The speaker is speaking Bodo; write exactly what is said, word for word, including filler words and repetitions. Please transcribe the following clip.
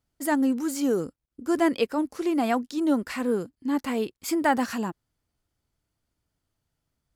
मोजाङै बुजियो। गोदान एकाउन्ट खुलिनायाव गिनो ओंखारो, नाथाय सिन्था दाखालाम।